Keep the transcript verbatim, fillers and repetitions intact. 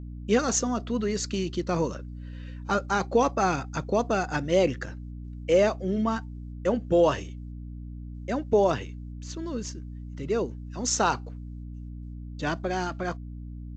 em relação a tudo isso que está rolando. A, a, Copa, a Copa América é, uma, é um porre. É um porre. Isso não, isso, entendeu? É um saco. Já para